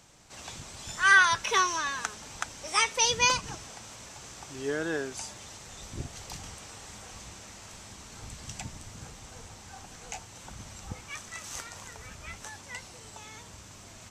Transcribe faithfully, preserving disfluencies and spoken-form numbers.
Oh, come on. Is that pavement? Yeah, it is.